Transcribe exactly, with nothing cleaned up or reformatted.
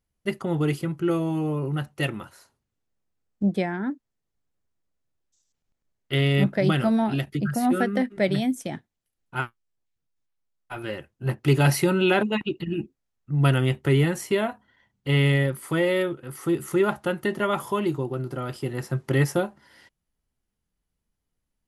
Es como por ejemplo unas termas. Ya. Eh, Ok, ¿y bueno, cómo, la y cómo fue tu explicación, experiencia? a, a ver, la explicación larga, el- el- bueno, mi experiencia eh, fue, fui, fui bastante trabajólico cuando trabajé en esa empresa.